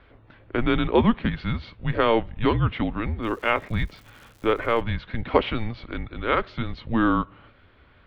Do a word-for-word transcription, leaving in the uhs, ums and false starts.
And then in other cases, we have younger children that are athletes that have these concussions and, and accidents where